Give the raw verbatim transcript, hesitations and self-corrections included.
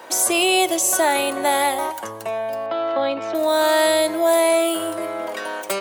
See the sign that points one way.